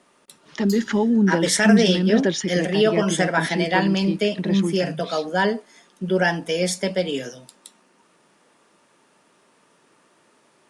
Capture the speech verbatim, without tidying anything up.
A pesar de ello, el río conserva generalmente un cierto caudal durante este período.